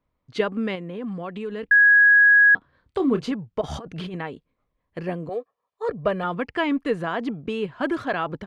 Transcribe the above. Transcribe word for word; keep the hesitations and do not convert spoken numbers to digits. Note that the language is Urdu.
جب میں نے ماڈیولر تو مجھے بہت گھن آئی۔ رنگوں اور بناوٹ کا امتزاج بے حد خراب تھا۔